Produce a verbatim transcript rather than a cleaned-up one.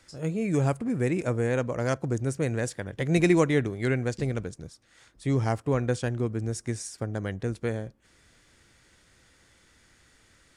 You have to be very aware about अगर आपको business में invest करना है. Technically what you're doing, you're investing in a business. So you have to understand कि वो business किस fundamentals पे है.